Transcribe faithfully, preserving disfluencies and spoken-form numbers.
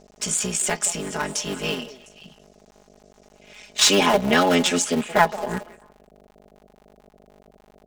to see sex scenes on T V. She had no interest in Freckler,